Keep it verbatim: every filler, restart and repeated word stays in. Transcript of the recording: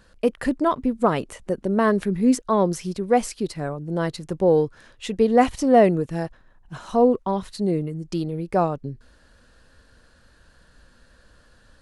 It could not be right that the man from whose arms he had rescued her on the night of the ball should be left alone with her a whole afternoon in the deanery garden.